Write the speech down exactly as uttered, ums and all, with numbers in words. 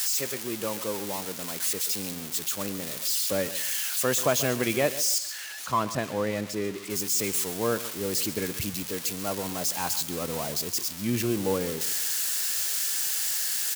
typically don't go longer than like fifteen to twenty minutes. But first question everybody gets, content-oriented, is it safe for work? We always keep it at a P G thirteen level unless asked to do otherwise. It's usually lawyers.